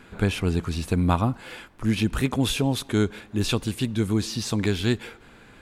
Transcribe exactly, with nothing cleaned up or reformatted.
pêche sur les écosystèmes marins, plus j'ai pris conscience que les scientifiques devaient aussi s'engager